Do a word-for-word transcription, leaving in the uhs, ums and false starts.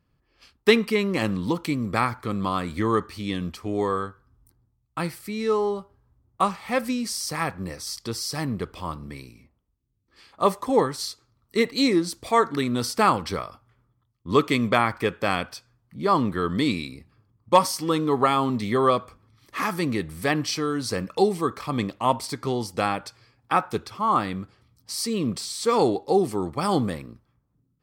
Thinking and looking back on my European tour, I feel a heavy sadness descend upon me. Of course, it is partly nostalgia, looking back at that younger me, bustling around Europe, having adventures and overcoming obstacles that, at the time, seemed so overwhelming.